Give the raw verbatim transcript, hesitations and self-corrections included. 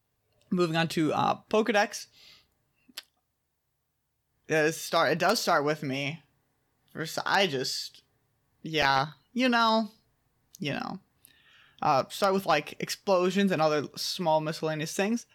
Moving on to uh, Pokedex. It, start, it does start with me. First, I just... Yeah, you know. You know. Uh, start with, like, explosions and other small miscellaneous things.